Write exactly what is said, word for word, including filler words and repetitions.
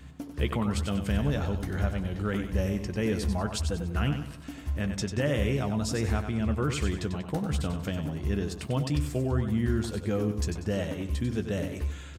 Hey Cornerstone family, I hope you're having a great day. Today is March the ninth, and today I want to say happy anniversary to my Cornerstone family. It is twenty-four years ago today, to the day,